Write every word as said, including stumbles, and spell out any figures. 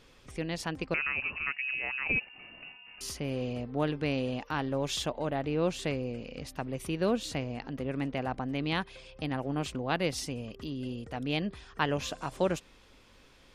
Acciones anticorrupción. Se vuelve a los horarios eh, establecidos eh, anteriormente a la pandemia en algunos lugares eh, y también a los aforos.